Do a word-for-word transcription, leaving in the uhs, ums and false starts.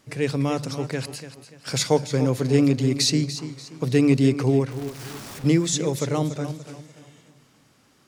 ik regelmatig ook echt geschokt ben over dingen die ik zie of dingen die ik hoor. Nieuws over rampen.